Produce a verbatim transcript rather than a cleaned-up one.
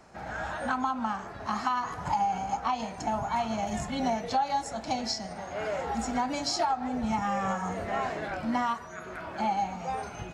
Na mama, aha, I tell I it's been a joyous occasion. It's in a mission, na